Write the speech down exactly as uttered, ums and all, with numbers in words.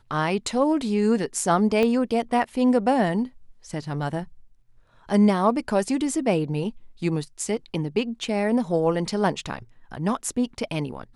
"I told you that some day you'd get that finger burned," said her mother. "And now, because you disobeyed me, you must sit in the big chair in the hall until lunchtime, and not speak to anyone."